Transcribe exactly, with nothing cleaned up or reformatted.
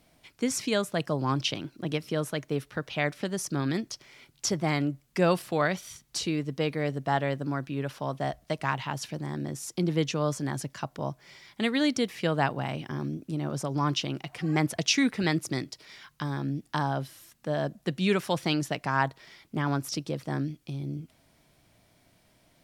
This feels like a launching. Like it feels like they've prepared for this moment to then go forth to the bigger, the better, the more beautiful that that God has for them as individuals and as a couple. And it really did feel that way. Um, you know, it was a launching, a commence, a true commencement um, of the the beautiful things that God now wants to give them in